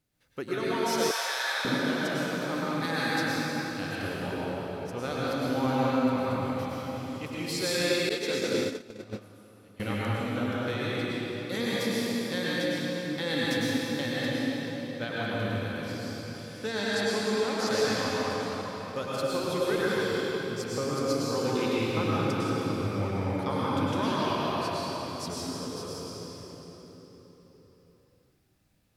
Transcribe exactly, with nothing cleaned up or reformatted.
But you don't want to say so that was one. If you say it's a you're not talking about the page. And, and, and, and. That one is. Then suppose you don't say that. But suppose you're written. Suppose it's rolling eighteen hundred. More common to draw.